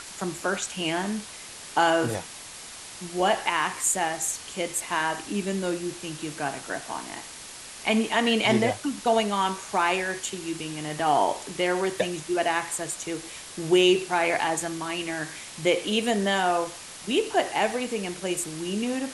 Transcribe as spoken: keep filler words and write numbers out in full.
from firsthand of yeah. what access kids have, even though you think you've got a grip on it. And I mean, and yeah. this was going on prior to you being an adult. There were things yeah. you had access to way prior as a minor that even though we put everything in place we knew to